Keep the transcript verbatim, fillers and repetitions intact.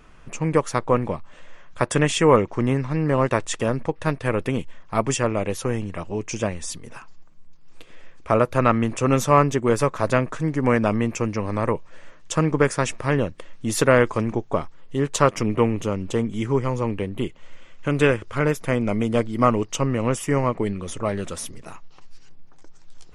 총격 사건과 같은 해 시월 군인 한 명을 다치게 한 폭탄 테러 등이 아부샬랄의 소행이라고 주장했습니다. 발라타 난민촌은 서한 지구에서 가장 큰 규모의 난민촌 중 하나로 천구백사십팔 년 이스라엘 건국과 일 차 중동전쟁 이후 형성된 뒤 현재 팔레스타인 난민 약 이만 오천 명을 수용하고 있는 것으로 알려졌습니다.